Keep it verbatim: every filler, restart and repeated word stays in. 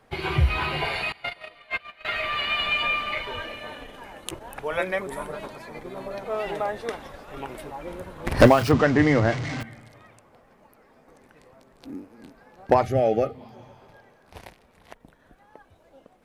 Himanshu continue है। पांचवा over,